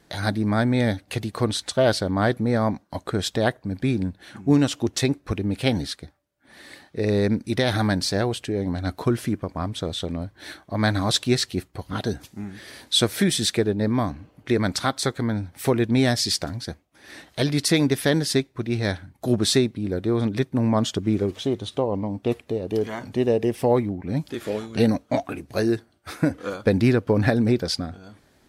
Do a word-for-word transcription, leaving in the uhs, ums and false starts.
har de meget mere, kan de koncentrere sig meget mere om at køre stærkt med bilen, uden at skulle tænke på det mekaniske. Øhm, I dag har man servostyring, man har kulfiberbremser og sådan noget, og man har også gearskift på rattet. Mm. Så fysisk er det nemmere. Bliver man træt, så kan man få lidt mere assistance. Alle de ting, det fandtes ikke på de her gruppe C-biler. Det var sådan lidt nogle monsterbiler. Du kan se, der står nogle dæk der. Det, ja. det der, det er forhjul, ikke? Det er forhjul. Det er nogle ordentligt brede ja. banditter på en halv meter snart. Ja.